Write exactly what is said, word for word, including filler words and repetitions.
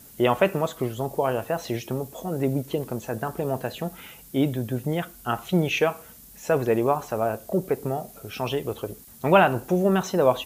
Et en fait, moi, ce que je vous encourage à faire, c'est justement prendre des week-ends comme ça d'implémentation et de devenir un finisher. Ça, vous allez voir, ça va complètement changer votre vie. Donc voilà, donc pour vous remercier d'avoir suivi